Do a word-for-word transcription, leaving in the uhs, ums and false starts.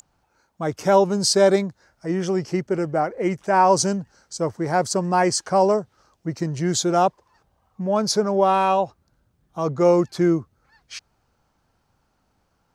My Kelvin setting, I usually keep it at about eight thousand. So if we have some nice color, we can juice it up. Once in a while, I'll go to